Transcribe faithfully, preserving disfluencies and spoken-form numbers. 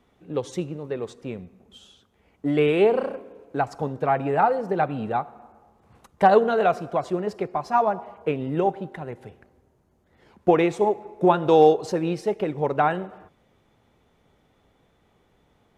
los signos de los tiempos, leer las contrariedades de la vida, cada una de las situaciones que pasaban en lógica de fe. Por eso, cuando se dice que el Jordán